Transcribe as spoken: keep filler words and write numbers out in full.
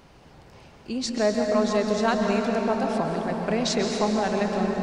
E inscreve o projeto já dentro da plataforma. Ele vai preencher o formulário eletrônico